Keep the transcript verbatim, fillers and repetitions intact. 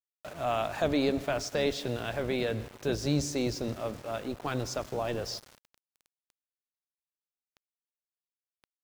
uh, heavy infestation, a heavy uh, disease season of uh, equine encephalitis.